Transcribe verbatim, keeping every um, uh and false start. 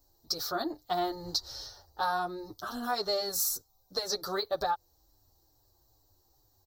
different. And um, I don't know, there's there's a grit about